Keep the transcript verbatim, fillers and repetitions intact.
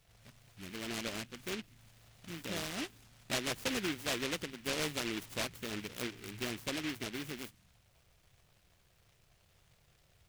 Another one out of Appleton. Okay. Now, now some of these, uh, you look at the doors on these trucks, and uh, again, some of these, now these are just